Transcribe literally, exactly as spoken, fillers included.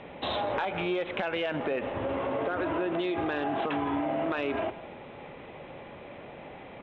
Aguillas Calientes. That was the nude man from Maeve.